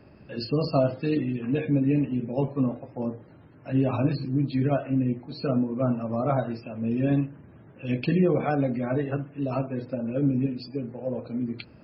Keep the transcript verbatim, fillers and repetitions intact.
ay soo saartay lix milyan iyo boqol kun oo qofood ayaa halis ugu jira inay ku saamoobaan abaaraha ay saameeyeen kaliya waxaa la gaaray ilaa hadda laba milyan iyo siddeed boqol oo kamid